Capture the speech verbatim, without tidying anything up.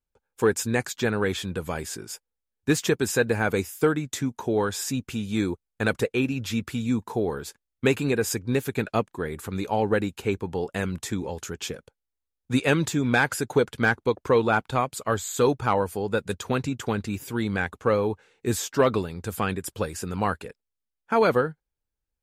for its next-generation devices. This chip is said to have a thirty-two core C P U and up to eighty G P U cores, making it a significant upgrade from the already capable M two Ultra chip. The M two Max-equipped MacBook Pro laptops are so powerful that the twenty twenty-three Mac Pro is struggling to find its place in the market. However,